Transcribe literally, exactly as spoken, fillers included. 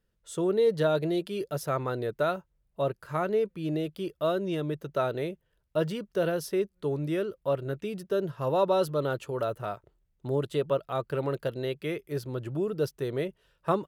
सोने जागने की असामान्यता, और खाने पीने की अनियमितता ने, अजीब तरह से, तोंदियल, और नतीजतन हवाबाज़ बना छोड़ा था, मोर्चे पर आक्रमण करने के इस मजबूर दस्ते में, हम